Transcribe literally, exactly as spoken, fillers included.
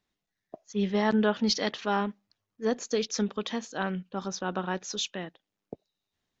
Sie werden doch nicht etwa…", setzte ich zum Protest an, doch es war bereits zu spät.